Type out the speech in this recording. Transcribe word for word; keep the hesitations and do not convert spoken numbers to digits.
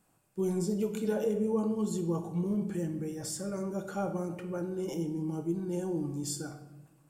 Bwe nzijukira ebiwanuuzibwa ku Mumpembe yasalangako abantu banne emimwa binneewuunyisa.